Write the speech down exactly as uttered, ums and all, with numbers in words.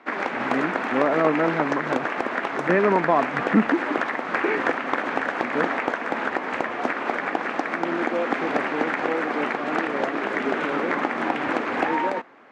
اللي هو انا قلنا لها زينا من بعض.